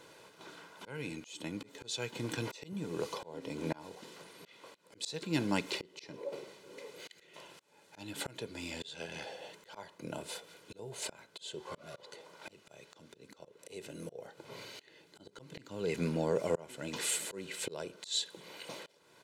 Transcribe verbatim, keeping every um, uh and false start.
Very interesting, because I can continue recording now. I'm sitting in my kitchen, and in front of me is a carton of low-fat super milk made by a company called Avonmore. Now, the company called Avonmore are offering free flights